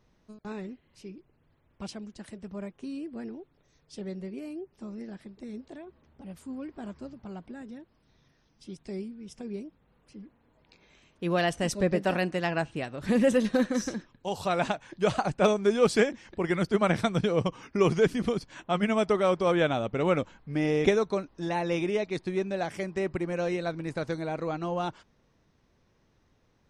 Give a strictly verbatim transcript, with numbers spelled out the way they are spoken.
Ah, ¿eh? Sí, pasa mucha gente por aquí, bueno, se vende bien, todo, la gente entra para el fútbol, para todo, para la playa. Sí, estoy, estoy bien, sí. Igual hasta es Pepe Torrente el agraciado. Ojalá, yo hasta donde yo sé, porque no estoy manejando yo los décimos, a mí no me ha tocado todavía nada. Pero bueno, me quedo con la alegría que estoy viendo en la gente, primero ahí en la administración en la Rúa Nova.